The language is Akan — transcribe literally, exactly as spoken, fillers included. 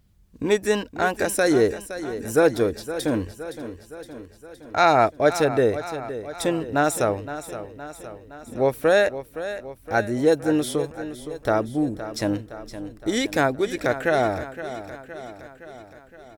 Nidin ankasa ye Zajoj tun. Ah, ochede tun nasaw. Wofre adiye din so tabu chen. Iyi kan gudi kakra.